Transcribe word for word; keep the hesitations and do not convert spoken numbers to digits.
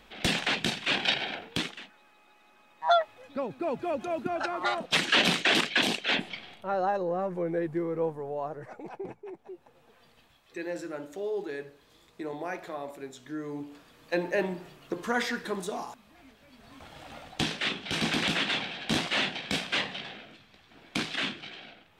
Go, go, go, go, go, go, go! I, I love when they do it over water. Then as it unfolded, you know, my confidence grew and, and the pressure comes off.